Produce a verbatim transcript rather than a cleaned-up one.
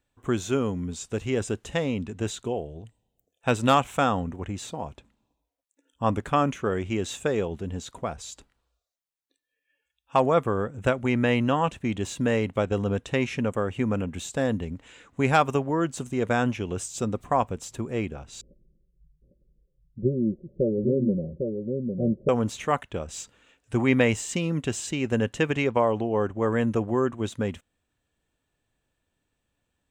presumes that he has attained this goal has not found what he sought. On the contrary, he has failed in his quest. However, that we may not be dismayed by the limitation of our human understanding, we have the words of the evangelists and the prophets to aid us. These so illumine us, and so instruct us, that we may seem to see the nativity of our Lord, wherein the Word was made